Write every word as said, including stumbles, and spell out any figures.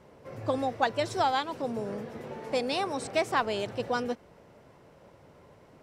Como cualquier ciudadano común, tenemos que saber que cuando